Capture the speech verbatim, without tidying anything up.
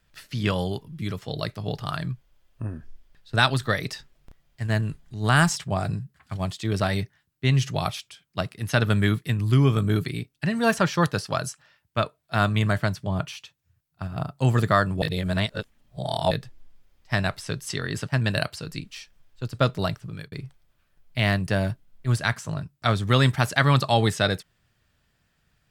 feel beautiful like the whole time. Mm. So that was great. And then last one I want to do is I binged watched, like instead of a movie, in lieu of a movie. I didn't realize how short this was, but uh, me and my friends watched uh, Over the Garden Wall, and I uh, did ten episode series of ten minute episodes each. So it's about the length of a movie. And uh, it was excellent. I was really impressed. Everyone's always said it's